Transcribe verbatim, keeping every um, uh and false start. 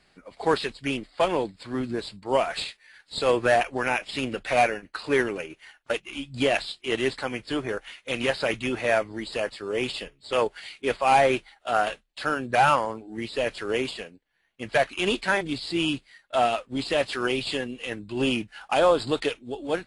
Of course, it's being funneled through this brush so that we're not seeing the pattern clearly. But yes, it is coming through here, and yes, I do have resaturation. So if I uh, turn down resaturation, in fact, anytime you see uh, resaturation and bleed, I always look at what, what